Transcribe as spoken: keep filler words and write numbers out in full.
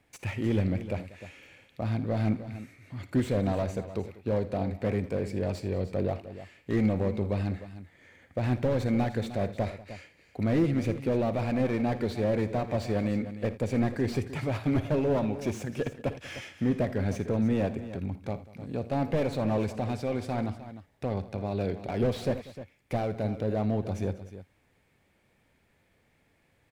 sitä ilmettä. Vähän, vähän kyseenalaistettu joitain perinteisiä asioita ja innovoitu vähän, vähän toisen näköistä, että kun me ihmisetkin ollaan vähän erinäköisiä, eri tapaisia, niin että se näkyy sitten vähän meidän luomuksissakin, että mitäköhän sitten on mietitty, mutta jotain persoonallistahan se olisi aina toivottavaa löytää, jos se käytäntö ja muut asiat